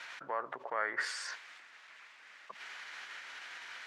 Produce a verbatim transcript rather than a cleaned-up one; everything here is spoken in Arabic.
برضو كويس.